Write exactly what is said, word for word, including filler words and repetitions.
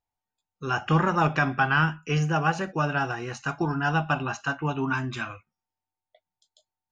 La torre del campanar és de base quadrada i està coronada per l'estàtua d'un àngel.